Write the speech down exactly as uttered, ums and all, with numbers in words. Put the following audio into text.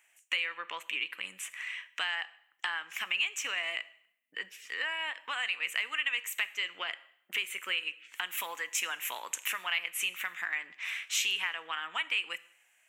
they were both beauty queens. But um, coming into it, uh, well, anyways, I wouldn't have expected what basically unfolded to unfold from what I had seen from her. And she had a one-on-one date with